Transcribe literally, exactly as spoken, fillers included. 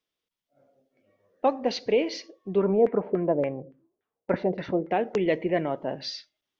Poc després dormia profundament, però sense soltar el butlletí de notes.